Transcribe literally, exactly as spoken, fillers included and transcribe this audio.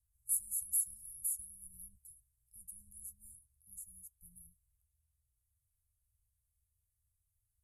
Si se sigue hacia adelante, hay un desvío hacia Espinal.